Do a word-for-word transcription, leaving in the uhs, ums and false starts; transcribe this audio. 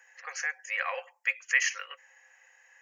Konzert, siehe auch Big Fish, Little